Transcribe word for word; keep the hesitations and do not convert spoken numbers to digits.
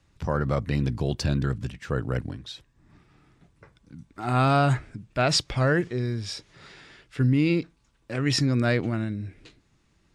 part about being the goaltender of the Detroit Red Wings? Uh, best part is, for me, every single night when